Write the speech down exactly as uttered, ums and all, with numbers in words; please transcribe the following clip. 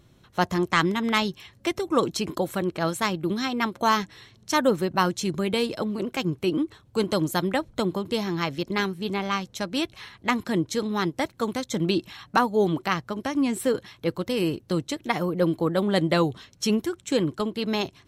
Vào tháng tám năm nay, kết thúc lộ trình cổ phần kéo dài đúng hai năm qua. Trao đổi với báo chí mới đây, ông Nguyễn Cảnh Tĩnh, quyền Tổng Giám đốc Tổng Công ty Hàng hải Việt Nam Vinalines cho biết đang khẩn trương hoàn tất công tác chuẩn bị, bao gồm cả công tác nhân sự để có thể tổ chức đại hội đồng cổ đông lần đầu, chính thức chuyển công ty mẹ